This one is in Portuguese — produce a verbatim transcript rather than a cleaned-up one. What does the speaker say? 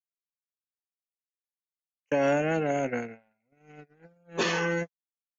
Tararara.